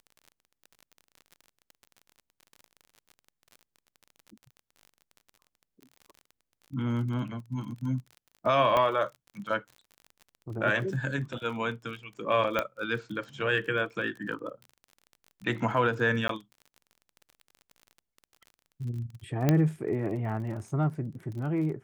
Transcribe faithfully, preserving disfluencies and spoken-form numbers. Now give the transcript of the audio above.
مهم، مهم، مهم. اه اه لا متأكد. لا انت متأكد؟ انت لما انت مش مت... اه لا لف لف شوية كده هتلاقي الإجابة. ليك محاولة تاني يلا. مش عارف يعني، اصل انا في في دماغي